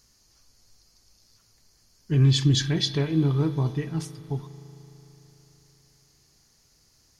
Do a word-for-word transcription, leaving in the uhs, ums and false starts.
Wenn ich mich recht erinnere, war die erste Woche.